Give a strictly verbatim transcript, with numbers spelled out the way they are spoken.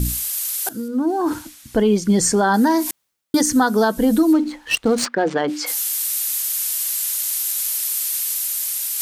«Ну», — произнесла она, не смогла придумать, что сказать.